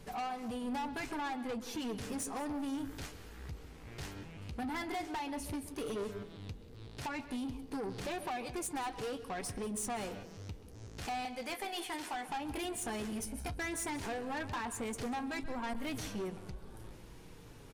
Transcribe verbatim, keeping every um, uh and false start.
on the number two hundred sheet is only one hundred minus fifty-eight, forty-two. Therefore, it is not a coarse-grained soil. And the definition for fine-grained soil is fifty percent or more passes the number two hundred sheet